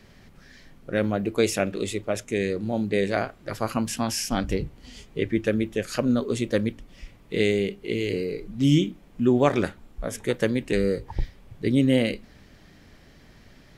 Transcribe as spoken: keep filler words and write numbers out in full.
vraiment di koy sant aussi parce que moom déjà dafa xam sens santé et puis tamit xam na aussi tamit lii lu war la parce que tamit dañu ne